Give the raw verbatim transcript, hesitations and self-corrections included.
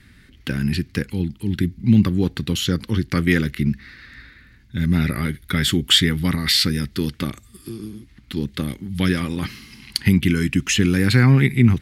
niin sitten oltiin monta vuotta tuossa ja osittain vieläkin määräaikaisuuksien varassa ja tuota, tuota, vajaalla henkilöityksellä. Ja se on